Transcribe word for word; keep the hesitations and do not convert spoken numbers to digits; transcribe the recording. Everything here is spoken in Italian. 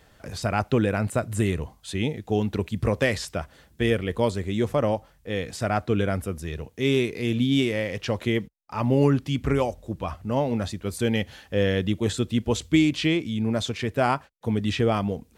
sarà tolleranza zero, sì? Contro chi protesta per le cose che io farò eh, sarà tolleranza zero, e, e lì è ciò che a molti preoccupa, no? Una situazione eh, di questo tipo, specie in una società, come dicevamo,